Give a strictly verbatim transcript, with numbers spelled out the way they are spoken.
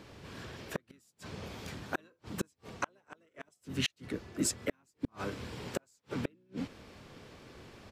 vergisst. Also das aller, allererste Wichtige ist erstmal, dass wenn